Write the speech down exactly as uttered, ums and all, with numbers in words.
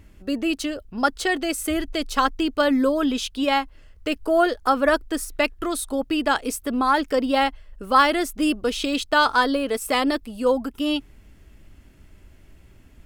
विधि च, मच्छर दे सिर ते छाती पर लोऽ लिश्कियै ते कोल अवरक्त स्पेक्ट्रोस्कोपी दा इस्तेमाल करियै वायरस दी बशेशता आह्‌ले रसैनक यौगकें